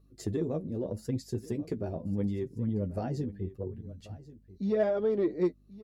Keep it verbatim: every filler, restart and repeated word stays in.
to do, haven't you? A lot of things to think about, and when you when you're advising people, I would imagine. Yeah, I mean, it, it